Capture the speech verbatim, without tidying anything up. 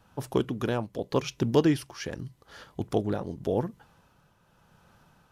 в който Греъм Потър ще бъде изкушен от по-голям отбор.